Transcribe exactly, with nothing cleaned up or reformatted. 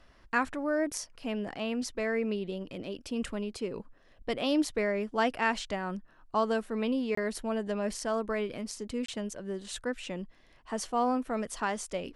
Afterwards came the Amesbury meeting in eighteen twenty-two, but Amesbury, like Ashdown, although for many years one of the most celebrated institutions of the description, has fallen from its high estate.